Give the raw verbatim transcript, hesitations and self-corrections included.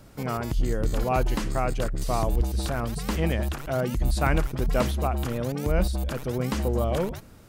on here, the Logic project file with the sounds in it. Uh, you can sign up for the Dubspot mailing list at the link below.